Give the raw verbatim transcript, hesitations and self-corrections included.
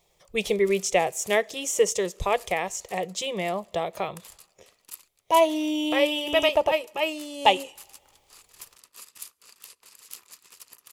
We can be reached at snarky sisters podcast at gmail dot com. Bye. Bye. Bye. Bye. Bye. Bye. Bye.